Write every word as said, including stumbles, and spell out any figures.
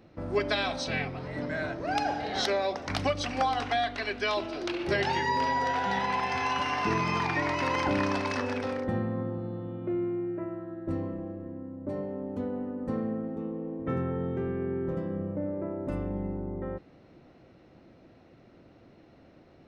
without salmon. Amen. So put some water back in the Delta. Thank you.